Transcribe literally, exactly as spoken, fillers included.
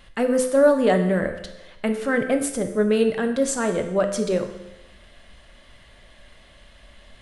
I was thoroughly unnerved, and for an instant remained undecided what to do.